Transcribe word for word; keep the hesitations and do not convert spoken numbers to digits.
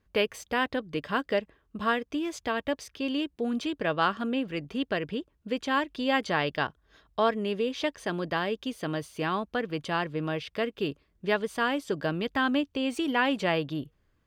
Tech startup दिखाकर भारतीय startups के लिए पूंजी प्रवाह में वृद्धि पर भी विचार किया जाएगा और निवेशक समुदाय की समस्याओं पर विचार विमर्श करके व्यवसाय सुगम्यता में तेजी लाई जाएगी।